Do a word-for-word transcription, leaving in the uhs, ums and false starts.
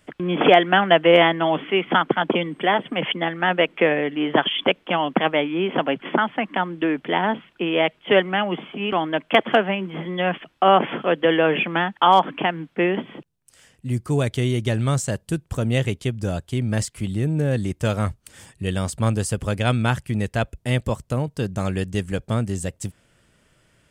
Initialement, on avait annoncé cent trente et une places, mais finalement, avec euh, les architectes qui ont travaillé, ça va être cent cinquante-deux places. Et actuellement aussi, on a quatre-vingt-dix-neuf offres de logements hors campus. L'U Q O accueille également sa toute première équipe de hockey masculine, les Torrents. Le lancement de ce programme marque une étape importante dans le développement des activités